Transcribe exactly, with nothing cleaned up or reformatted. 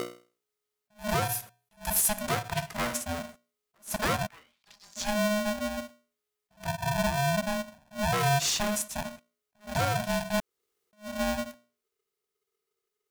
Это всегда прекрасно. Счастье.